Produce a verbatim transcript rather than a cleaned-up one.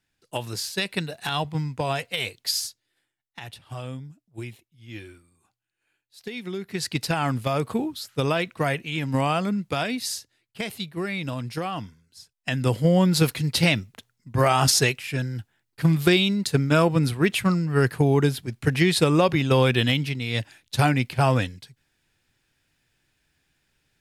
of the second album by X, At Home With You. Steve Lucas, guitar and vocals, the late great Ian Ryland, bass, Kathy Green on drums, and the Horns of Contempt brass section convened to Melbourne's Richmond Recorders with producer Lobby Lloyd and engineer Tony Cohen.